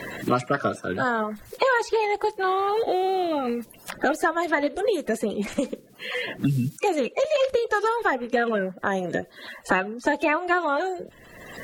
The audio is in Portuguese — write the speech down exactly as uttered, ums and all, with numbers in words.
mais pra cá, sabe? Não, eu acho que ainda continua um... um Céu Mais Vale bonito, assim. Uhum. Quer dizer, ele, ele tem toda uma vibe galã ainda, sabe? Só que é um galã